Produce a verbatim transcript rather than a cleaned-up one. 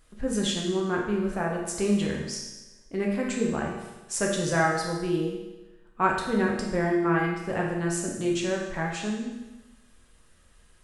A position will not be without its dangers. In a country life, such as ours will be, ought we not to bear in mind the evanescent nature of passion?